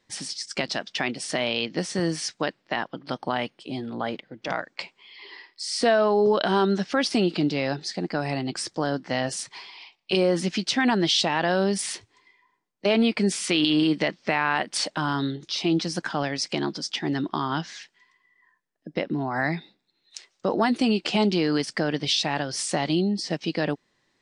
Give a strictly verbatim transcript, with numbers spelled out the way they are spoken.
This is SketchUp trying to say, this is what that would look like in light or dark. So um, the first thing you can do, I'm just going to go ahead and explode this, is if you turn on the shadows, then you can see that that um, changes the colors. Again, I'll just turn them off a bit more. But one thing you can do is go to the shadow setting. So if you go to